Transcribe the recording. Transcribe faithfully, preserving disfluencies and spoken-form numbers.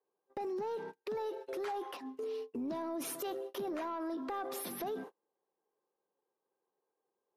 But lick, lick, lick, no sticky lollipops, fake